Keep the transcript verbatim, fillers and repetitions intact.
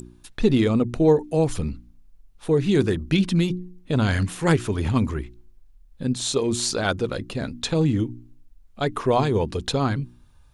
Pity on a poor orphan, for here they beat me, and I am frightfully hungry, and so sad that I can't tell you. I cry all the time.